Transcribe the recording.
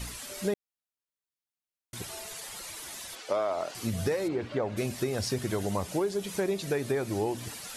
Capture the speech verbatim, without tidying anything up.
A ideia que alguém tem acerca de alguma coisa é diferente da ideia do outro.